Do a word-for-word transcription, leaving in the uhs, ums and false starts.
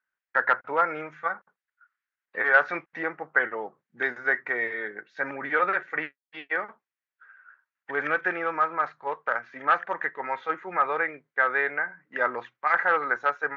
cacatúa ninfa eh, hace un tiempo, pero desde que se murió de frío, pues no he tenido más mascotas, y más porque como soy fumador en cadena y a los pájaros les hace